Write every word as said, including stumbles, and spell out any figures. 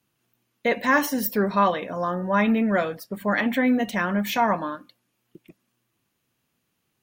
It passes through Hawley along winding roads before entering the town of Charlemont.